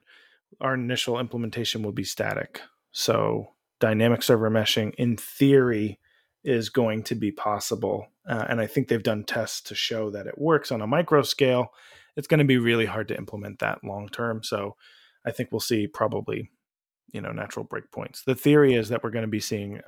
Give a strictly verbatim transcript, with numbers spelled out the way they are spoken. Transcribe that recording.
our initial implementation will be static. So dynamic server meshing, in theory, is going to be possible. Uh, and I think they've done tests to show that it works on a micro scale. It's going to be really hard to implement that long term. So I think we'll see probably, you know, natural breakpoints. The theory is that we're going to be seeing